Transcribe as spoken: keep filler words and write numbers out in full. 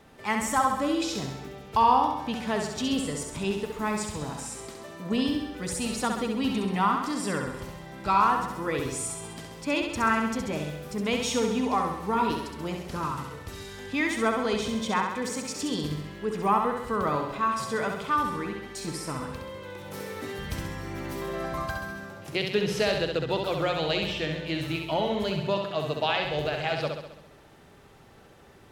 and salvation, all because Jesus paid the price for us. We receive something we do not deserve, God's grace. Take time today to make sure you are right with God. Here's Revelation chapter sixteen with Robert Furrow, pastor of Calvary, Tucson. It's been said that the book of Revelation is the only book of the Bible that has a